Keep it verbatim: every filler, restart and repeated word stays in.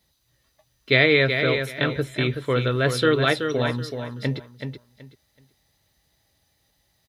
Gaia felt empathy for the lesser life forms and